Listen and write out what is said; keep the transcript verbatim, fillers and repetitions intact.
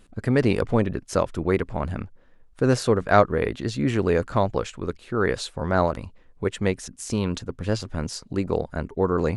A committee appointed itself to wait upon him, for this sort of outrage is usually accomplished with a curious formality, which makes it seem to the participants legal and orderly.